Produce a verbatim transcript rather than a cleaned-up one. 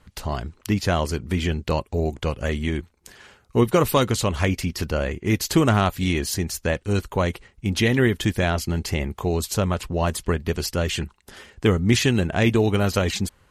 time. Details at vision dot org dot a u. Well, we've got to focus on Haiti today. It's two and a half years since that earthquake in January of two thousand ten caused so much widespread devastation. There are mission and aid organisations